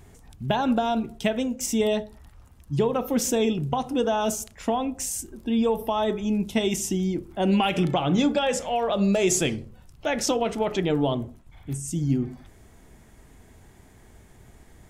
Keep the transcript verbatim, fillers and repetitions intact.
Bam Bam, Kevin Xie, Yoda for Sale, Butt with Ass, Trunks three oh five in K C, and Michael Brown. You guys are amazing. Thanks so much for watching, everyone. And see you